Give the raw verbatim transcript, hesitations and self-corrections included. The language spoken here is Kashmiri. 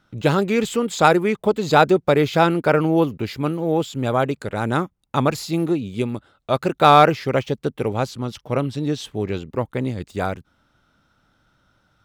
جہانگیر سُنٛد ساروِی کھۄتہٕ زِیٛادٕ پریشان کرن وول دُشمن اوس میواڑٕکۍ رانا، امر سنگھ، یٔمۍ ٲخٕر کار شُراہ شیتھ تٔرۄَہ ہَس منٛز خُرم سندِس فوجس برٛونٛہہ کنہِ ہتھیار۔